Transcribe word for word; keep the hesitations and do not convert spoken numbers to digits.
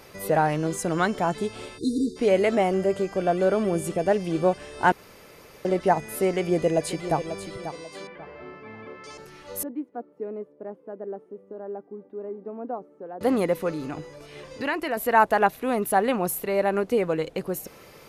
E non sono mancati i gruppi e le band che con la loro musica dal vivo hanno le piazze e le vie della città. Soddisfazione espressa dall'assessore alla cultura di Domodossola, Daniele Folino. Durante la serata l'affluenza alle mostre era notevole e questo